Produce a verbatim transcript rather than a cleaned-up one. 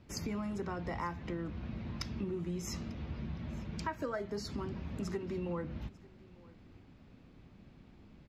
Feelings about the After movies. I feel like this one is gonna be more